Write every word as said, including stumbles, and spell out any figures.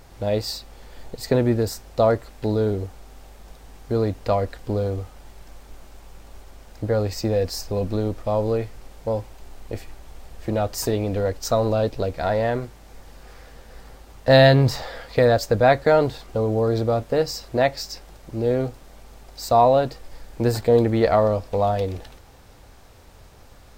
Nice. It's going to be this dark blue. Really dark blue. You can barely see that it's still a blue, probably. Well, if, if you're not sitting in direct sunlight like I am. And, okay, that's the background. No worries about this. Next, new, solid. And this is going to be our line.